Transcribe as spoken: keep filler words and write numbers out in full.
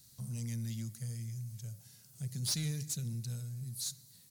happening in the U K, and uh, I can see it, and uh, it's